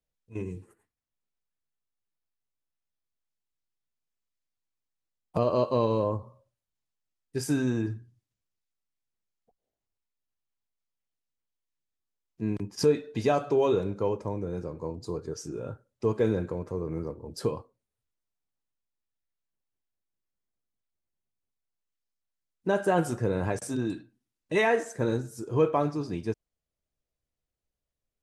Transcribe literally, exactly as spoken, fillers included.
嗯，呃呃呃，就是嗯，所以比较多人沟通的那种工作就是了，多跟人沟通的那种工作。那这样子可能还是 A I 可能只会帮助你，就